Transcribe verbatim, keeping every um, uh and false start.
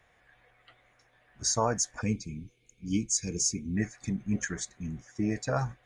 Besides painting, Yeats had a significant interest in theatre